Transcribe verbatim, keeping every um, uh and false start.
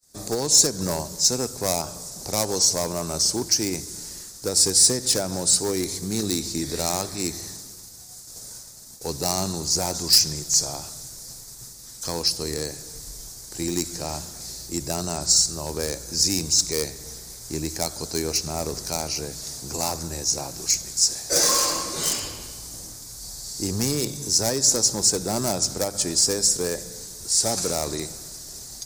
Posebno crkva pravoslavna nas uči da se sećamo svojih milih i dragih o danu zadušnica, kao što je prilika i danas na ove zimske, ili kako to još narod kaže, glavne zadušnice. I mi zaista smo se danas, braćo i sestre, sabrali